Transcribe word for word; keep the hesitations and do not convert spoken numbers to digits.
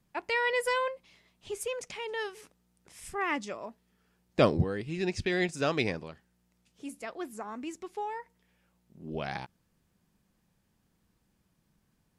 out there on his own, he seemed kind of fragile. Don't worry, he's an experienced zombie handler. He's dealt with zombies before? Wow.